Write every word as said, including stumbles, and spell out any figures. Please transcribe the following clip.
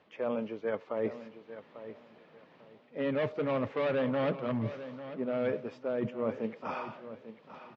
challenges our faith. And often on a Friday night, I'm, you know, at the stage where I think, oh,